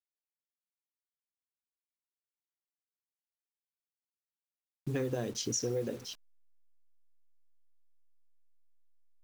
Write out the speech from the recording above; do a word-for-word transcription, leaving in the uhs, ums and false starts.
Verdade, isso é verdade.